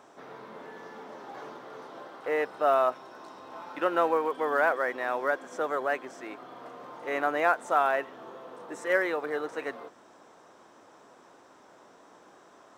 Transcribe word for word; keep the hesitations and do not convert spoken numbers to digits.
If uh, you don't know where, where we're at right now, we're at the Silver Legacy. And on the outside, this area over here looks like a